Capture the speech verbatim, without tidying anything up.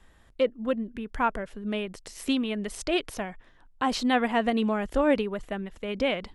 "It wouldn't be proper for the maids to see me in this state, sir. I should never have any more authority with them if they did."